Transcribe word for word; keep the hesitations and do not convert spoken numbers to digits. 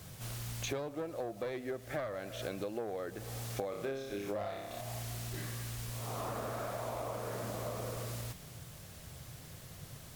Children, obey your parents in the Lord, for this is right.